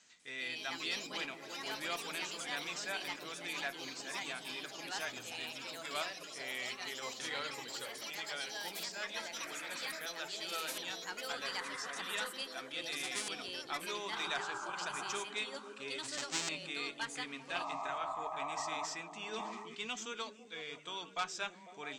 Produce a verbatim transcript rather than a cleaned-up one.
Eh, también, bueno, volvió a poner sobre la mesa el rol de la comisaría y de los comisarios. Él dijo que va, eh, que los, tiene que haber comisarios. Tiene que haber comisarios y volver a acercar la ciudadanía a la comisaría. También, eh, bueno, habló de las fuerzas de choque, que se tiene que implementar el trabajo en ese sentido y que no solo eh, todo pasa por el